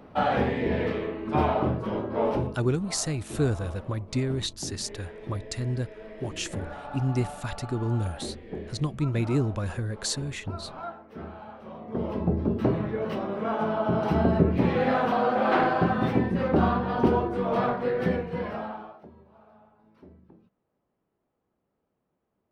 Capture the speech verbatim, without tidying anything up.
I will only say further that my dearest sister, my tender, watchful, indefatigable nurse, has not been made ill by her exertions.